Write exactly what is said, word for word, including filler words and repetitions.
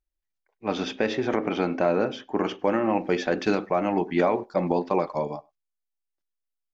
Les espècies representades corresponen al paisatge de plana al·luvial que envolta la cova.